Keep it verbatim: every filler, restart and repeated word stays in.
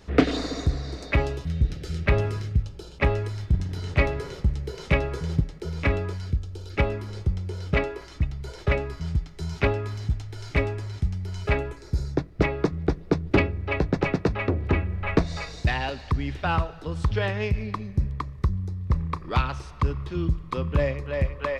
Felt the strain, Rasta to the blade, blade, blade.